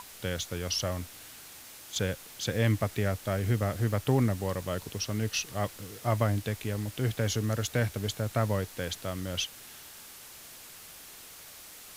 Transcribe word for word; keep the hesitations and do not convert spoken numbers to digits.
suhteesta, jossa on se, se empatia tai hyvä, hyvä tunnevuorovaikutus on yksi avaintekijä, mutta yhteisymmärrys tehtävistä ja tavoitteista on myös